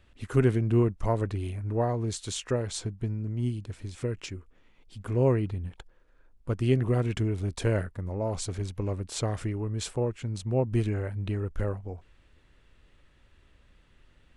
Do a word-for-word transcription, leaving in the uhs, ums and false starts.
He could have endured poverty, and while this distress had been the meed of his virtue, he gloried in it. But the ingratitude of the Turk and the loss of his beloved Safie were misfortunes more bitter and irreparable.